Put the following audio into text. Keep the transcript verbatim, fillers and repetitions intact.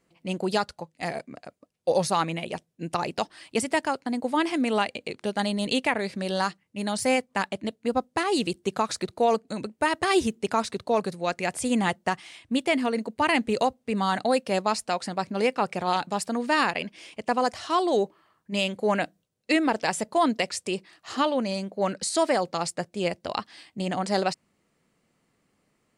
niin kuin jatko-osaaminen ja taito. Ja sitä kautta niin kuin vanhemmilla tota niin, niin ikäryhmillä niin on se, että, että ne jopa päivitti kaksikymmentä, päihitti kaksikymmentä-kolmekymmentävuotiaat siinä, että miten he olivat niin kuin parempia oppimaan oikean vastauksen, vaikka ne oli ekalla kerralla vastannut väärin. Että tavallaan, että halu niin kuin ymmärtää se konteksti, halu niin kuin soveltaa sitä tietoa, niin on selvästi